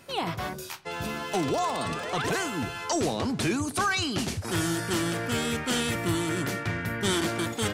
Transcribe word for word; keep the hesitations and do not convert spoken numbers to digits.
Yeah. A one, a two, a one, two, three.